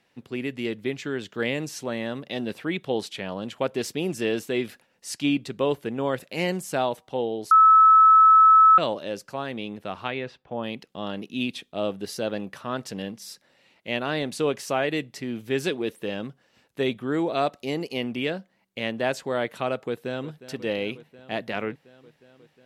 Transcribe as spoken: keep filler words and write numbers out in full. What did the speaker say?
completed the Adventurers Grand Slam and the Three Poles Challenge. What this means is they've skied to both the North and South Poles, as well as climbing the highest point on each of the seven continents. And I am so excited to visit with them. They grew up in India, and that's where I caught up with them today at Dado.